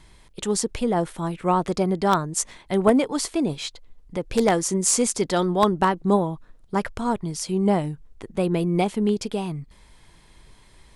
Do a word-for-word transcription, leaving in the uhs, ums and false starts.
It was a pillow fight rather than a dance, and when it was finished, the pillows insisted on one bag more, like partners who know that they may never meet again.